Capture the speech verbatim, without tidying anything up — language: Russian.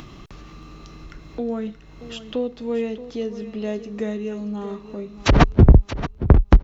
ой что твой отец блядь горел нахуй